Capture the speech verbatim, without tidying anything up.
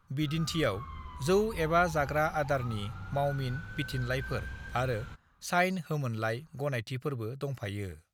बिदिन्थियाव, जौ एबा जाग्रा आदारनि मावमिन बिथिनलाइफोर आरो साइन होमोनलाइ गनायथिफोरबो दंफायो।